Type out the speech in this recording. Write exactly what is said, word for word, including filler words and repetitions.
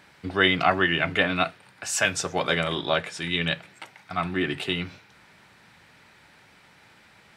green. I really am getting a, a sense of what they're going to look like as a unit, and I'm really keen.